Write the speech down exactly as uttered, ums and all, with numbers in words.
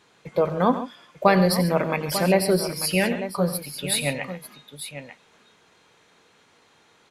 retornó cuando se normalizó la sucesión constitucional.